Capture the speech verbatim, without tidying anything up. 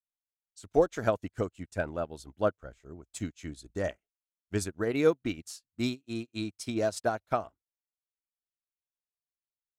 Support your healthy C O Q ten levels and blood pressure with two chews a day. Visit Radio Beets, B E E T S dot com.